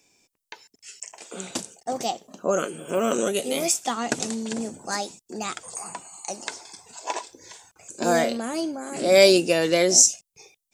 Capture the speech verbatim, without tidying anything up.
Okay. Hold on, hold on, we're getting you there. You start and you like that. All right. My mom. There you go. There's